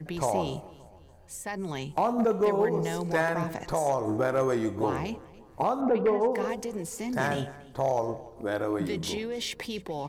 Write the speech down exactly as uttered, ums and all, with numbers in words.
B C. Suddenly, on the go, there were no more prophets. Tall wherever you go. Why? On the because go, God didn't send any. Tall wherever you the go. Jewish people